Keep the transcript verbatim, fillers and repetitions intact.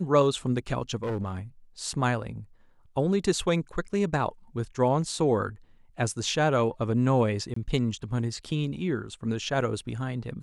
rose from the couch of Omai, smiling, only to swing quickly about with drawn sword as the shadow of a noise impinged upon his keen ears from the shadows behind him.